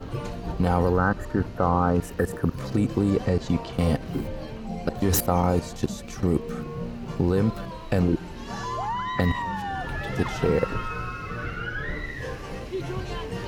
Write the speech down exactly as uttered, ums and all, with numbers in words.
Now relax your thighs as completely as you can. Let your thighs just droop, limp and and to the chair.